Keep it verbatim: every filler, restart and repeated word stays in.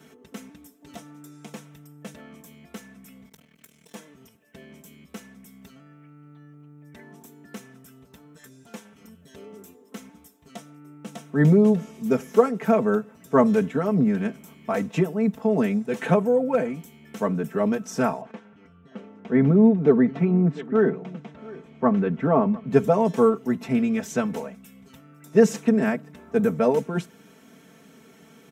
Remove the front cover from the drum unit by gently pulling the cover away from the drum itself. Remove the retaining screw from the drum developer retaining assembly. Disconnect the developer's